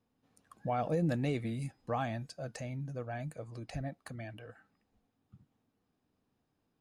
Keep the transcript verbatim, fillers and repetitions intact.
While in the Navy, Bryant attained the rank of lieutenant commander.